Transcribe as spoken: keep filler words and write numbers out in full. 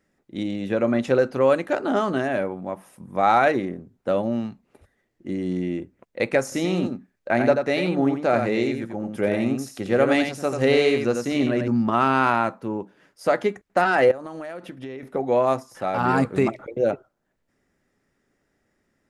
E geralmente eletrônica não, né? Uma vai, então. E é que assim, ainda tem muita rave com trance, que geralmente essas raves, assim, no meio do mato. Só que tá, é, não é o tipo de rave que eu gosto, sabe? Ah, Eu, eu, entendi.